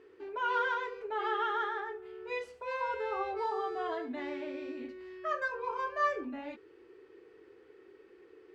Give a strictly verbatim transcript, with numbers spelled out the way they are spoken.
Man, man is for the woman made, and the woman made